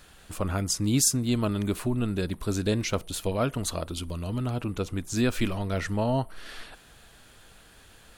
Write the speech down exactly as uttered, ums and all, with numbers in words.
von Hans Nießen jemanden gefunden, der die Präsidentschaft des Verwaltungsrates übernommen hat und das mit sehr viel Engagement